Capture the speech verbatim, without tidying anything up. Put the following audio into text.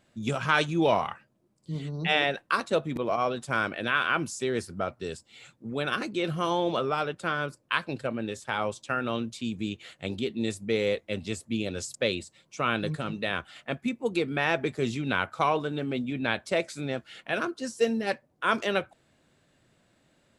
you how you are. Mm-hmm. And I tell people all the time, and I, I'm serious about this. When I get home, a lot of times I can come in this house, turn on the T V and get in this bed and just be in a space trying to mm-hmm. come down. And people get mad because you're not calling them and you're not texting them. And I'm just in that, I'm in a